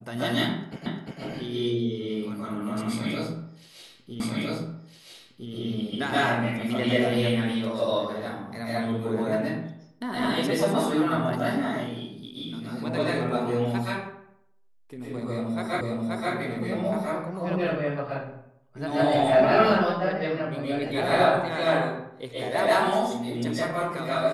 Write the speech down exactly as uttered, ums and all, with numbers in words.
montaña y con unos amigos y amigos y nada, mi familia de mi amigo, todo, era, era un grupo grande. Nada, empezamos a subir una montaña y nos dimos cuenta que no podíamos bajar, que no podíamos bajar, que no podíamos bajar, que no podíamos bajar. ¿Cómo que no podíamos bajar? O sea, escalaron la montaña, escalamos, y muchas partes cada